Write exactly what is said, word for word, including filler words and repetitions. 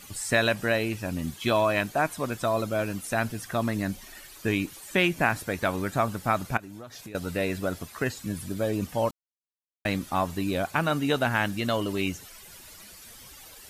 celebrate and enjoy, and that's what it's all about. And Santa's coming, and the faith aspect of it. We were talking to Father Paddy Rush the other day as well. For Christians, it's a very important time of the year. And on the other hand, you know, Louise,